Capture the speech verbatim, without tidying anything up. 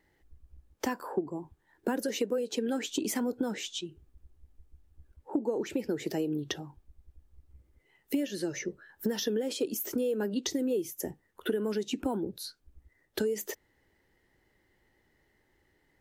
Tak, Hugo. Bardzo się boję ciemności i samotności. Hugo uśmiechnął się tajemniczo. Wiesz, Zosiu, w naszym lesie istnieje magiczne miejsce, które może ci pomóc. To jest